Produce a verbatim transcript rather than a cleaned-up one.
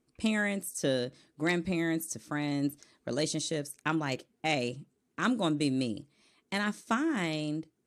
parents to grandparents to friends, relationships. I'm like, hey, I'm going to be me. And I find